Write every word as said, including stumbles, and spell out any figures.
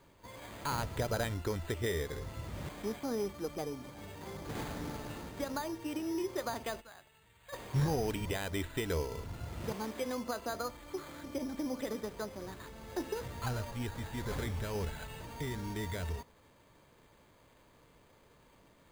Acabarán con tejer. Eso es lo que haremos. Yaman Kirin se va a casar. Morirá de celos. Yaman tiene un pasado uf, lleno de mujeres desconsoladas. A las diecisiete treinta horas, El Legado.